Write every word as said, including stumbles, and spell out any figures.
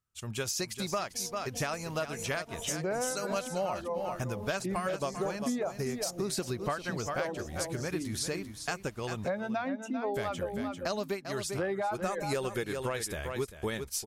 From just sixty bucks, Italian leather jackets, and so much more. And the best part about Quince, they exclusively partner with factories committed to safe, ethical, and factory. Elevate your style without the elevated price tag with Quince.